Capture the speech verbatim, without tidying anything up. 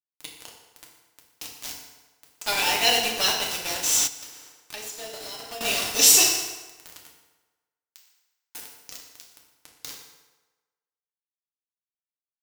Alright, I gotta do math with you guys. I spend a lot of money on this.